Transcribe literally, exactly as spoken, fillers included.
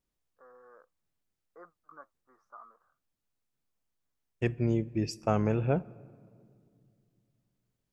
آه، ابنك بيستعملها. ابني بيستعملها.